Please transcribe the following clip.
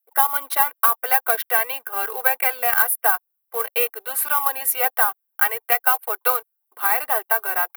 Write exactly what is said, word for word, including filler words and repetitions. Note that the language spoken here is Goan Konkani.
एका मनशान आपल्या कश्टांनी घर उबें केल्लें आसता, पूण एक दुसरो मनीस येता आनी तेका फटोवन भायर घालता घरांतल्यान.